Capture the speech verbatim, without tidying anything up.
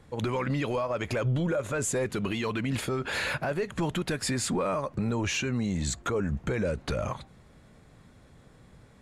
Devant le miroir avec la boule à facettes brillant de mille feux, avec pour tout accessoire nos chemises col pelle à tarte.